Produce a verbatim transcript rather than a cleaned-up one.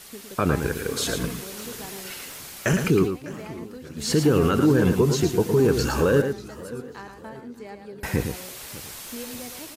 a netrefil jsem. Erkil seděl na druhém konci pokoje vzhled